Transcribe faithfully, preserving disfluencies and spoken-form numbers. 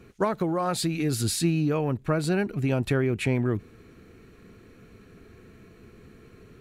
Rocco Rossi is the C E O and president of the Ontario Chamber of